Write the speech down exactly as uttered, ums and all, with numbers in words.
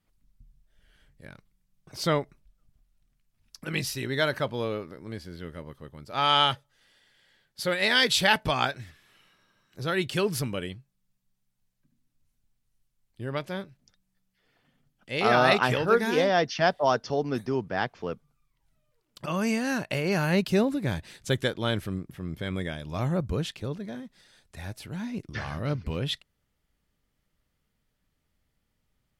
Yeah. So let me see. We got a couple of. Let me see, do a couple of quick ones. Uh so an A I chatbot has already killed somebody. You hear about that? A I uh, killed I heard a guy? The A I chatbot told him to do a backflip. Oh yeah, A I killed a guy. It's like that line from from Family Guy. Laura Bush killed a guy. That's right, Laura Bush.